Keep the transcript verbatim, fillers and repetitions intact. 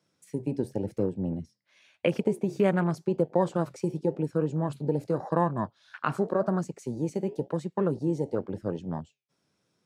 σε τι τους τελευταίους μήνες? Έχετε στοιχεία να μας πείτε πόσο αυξήθηκε ο πληθωρισμός τον τελευταίο χρόνο, αφού πρώτα μας εξηγήσετε και πώς υπολογίζεται ο πληθωρισμός?